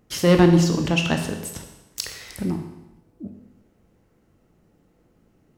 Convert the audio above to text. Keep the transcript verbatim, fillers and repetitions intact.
selber nicht so unter Stress sitzt. Genau.